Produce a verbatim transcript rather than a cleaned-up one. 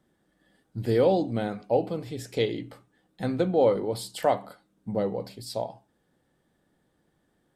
The old man opened his cape, and the boy was struck by what he saw.